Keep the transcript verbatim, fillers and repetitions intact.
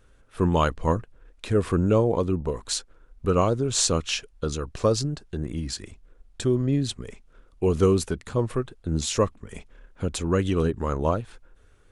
For my part, care for no other books, but either such as are pleasant and easy to amuse me, or those that comfort and instruct me how to regulate my life,